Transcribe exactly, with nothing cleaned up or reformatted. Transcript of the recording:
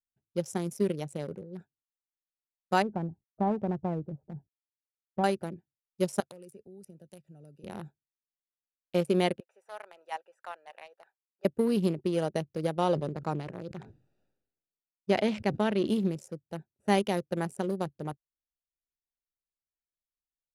Jossain syrjäseudulla. Paikan kaukana kaikesta. Paikan, jossa olisi uusinta teknologiaa. Esimerkiksi sormenjälkiskannereita ja puihin piilotettuja valvontakameroita. Ja ehkä pari ihmissutta säikäyttämässä luvattomat